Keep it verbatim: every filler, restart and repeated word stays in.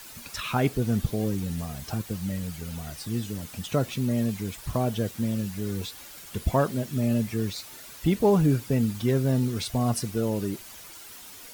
type of employee in mind, type of manager in mind. So these are like construction managers, project managers, department managers, people who've been given responsibility